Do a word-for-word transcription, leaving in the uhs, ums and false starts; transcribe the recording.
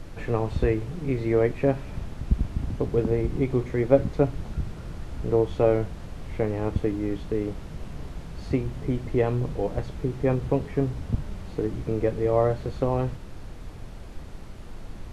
R C Easy U H F, but with the Eagle Tree Vector, and also showing you how to use the C P P M or S P P M function so that you can get the R S S I.